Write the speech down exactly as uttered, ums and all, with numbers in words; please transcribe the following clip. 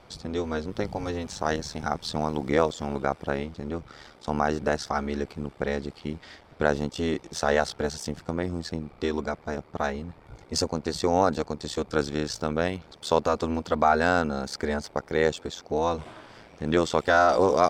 entendeu? Mas não tem como a gente sair assim rápido, sem um aluguel, sem um lugar pra ir, entendeu? São mais de dez famílias aqui no prédio aqui. Pra gente sair às pressas assim fica meio ruim sem ter lugar pra, pra ir, né? Isso aconteceu ontem, já aconteceu outras vezes também. O pessoal tá todo mundo trabalhando, as crianças pra creche, pra escola, entendeu? Só que a, a,